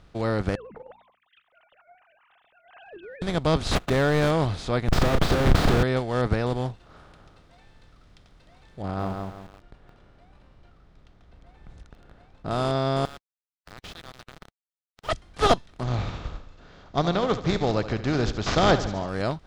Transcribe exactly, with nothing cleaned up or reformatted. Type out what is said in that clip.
where available. Anything above stereo, so I can stop saying stereo where available. Wow. Uh, what the? On the note of people that could do this besides Mario,